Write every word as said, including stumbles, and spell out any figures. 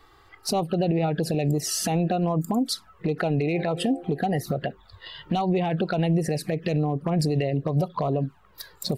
So after that, we have to select this center node points, click on delete option, click on S button. Now we have to connect these respected node points with the help of the column. So